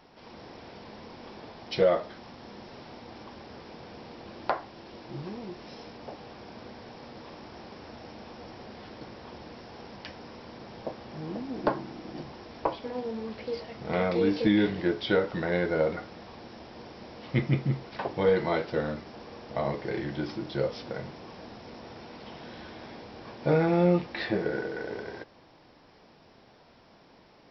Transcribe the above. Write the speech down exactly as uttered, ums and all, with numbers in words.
Chuck. Mm-hmm. Mm. There's more than one piece I can uh, At least he didn't get checkmated. Wait, my turn. Oh, okay, you're just adjusting. Okay.